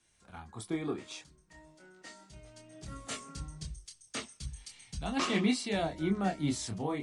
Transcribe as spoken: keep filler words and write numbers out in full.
Ranko Stojilović. Današnja emisija ima i svoj